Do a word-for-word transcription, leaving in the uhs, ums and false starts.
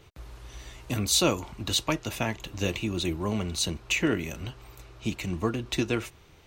And so, despite the fact that he was a Roman centurion, he converted to their